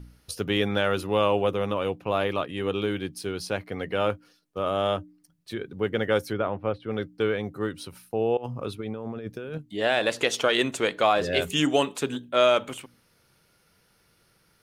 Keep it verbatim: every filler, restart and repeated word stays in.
to be in there as well, whether or not he'll play, like you alluded to a second ago. But uh, do, we're going to go through that one first. Do you want to do it in groups of four, as we normally do? Yeah, let's get straight into it, guys. Yeah. If you want to... Uh,